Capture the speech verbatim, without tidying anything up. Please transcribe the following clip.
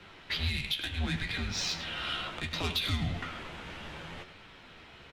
pH anyway, because they plateau.